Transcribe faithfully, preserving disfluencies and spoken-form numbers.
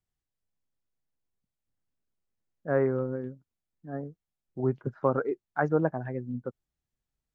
ايوه ايوه ايوه. وتتفرج، عايز اقول لك على حاجه زي انت